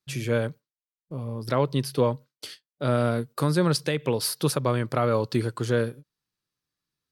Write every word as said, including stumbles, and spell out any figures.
čiže uh, zdravotníctvo. Uh, consumer staples, tu sa bavíme práve o tých akože